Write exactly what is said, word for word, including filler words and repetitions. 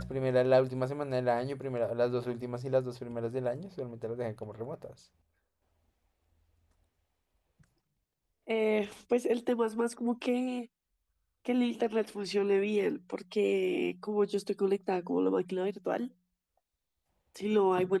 Primera, la última semana del año, primera, las dos últimas y las dos primeras del año, solamente las dejan como remotas. Eh, pues el tema es más como que, que el internet funcione bien, porque como yo estoy conectada como la máquina virtual, si no hay buena